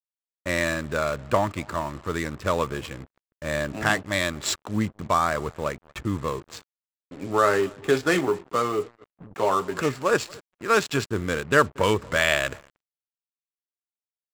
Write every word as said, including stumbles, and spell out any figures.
and uh, Donkey Kong for the Intellivision, and mm. Pac-Man squeaked by with like two votes. Right, because they were both garbage. Because let's let's just admit it, they're both bad.